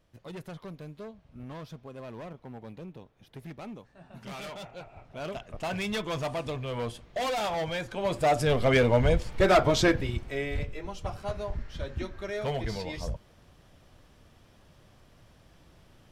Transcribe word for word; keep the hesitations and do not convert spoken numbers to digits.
Oye, ¿estás contento? No se puede evaluar como contento. Estoy flipando. Claro. Claro. Está niño con zapatos nuevos. Hola, Gómez. ¿Cómo estás, señor Javier Gómez? ¿Qué tal, Ponseti? Eh, hemos bajado, o sea, yo creo ¿Cómo que, que hemos si bajado? Es...